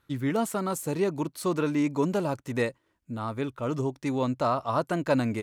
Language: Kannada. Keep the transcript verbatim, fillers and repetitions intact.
ಈ ವಿಳಾಸನ ಸರ್ಯಾಗ್ ಗುರುತ್ಸೋದ್ರಲ್ಲಿ ಗೊಂದಲ ಆಗ್ತಿದೆ. ನಾವೆಲ್ಲ್ ಕಳ್ದ್ಹೋಗ್ತೀವೋ ಅಂತ ಆತಂಕ ನಂಗೆ.